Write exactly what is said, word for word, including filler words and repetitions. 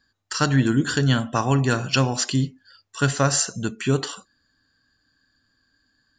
Traduit de l'ukrainien par Olga Jaworski, préface de Piotr